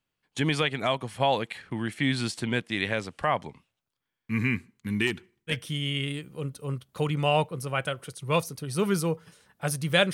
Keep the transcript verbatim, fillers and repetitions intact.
Jimmy's like an alcoholic who refuses to admit that he has a problem. Mhm, indeed. Becky und, und Cody Morg und so weiter, Tristan Wirfs natürlich sowieso. Also die werden